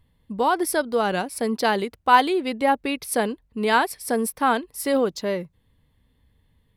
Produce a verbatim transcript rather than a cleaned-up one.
बौद्धसब द्वारा सञ्चालित पाली विद्यापीठ सन न्यास संस्थान सेहो छै।